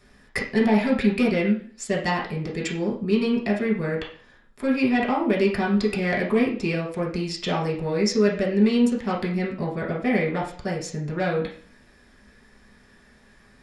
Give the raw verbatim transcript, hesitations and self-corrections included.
"And I hope you get him," said that individual, meaning every word, for he had already come to care a great deal for these jolly boys who had been the means of helping him over a very rough place in the road.